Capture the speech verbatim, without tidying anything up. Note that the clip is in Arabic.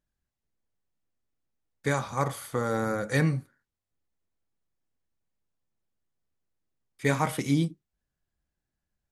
فيها حرف ام؟ فيها حرف اي؟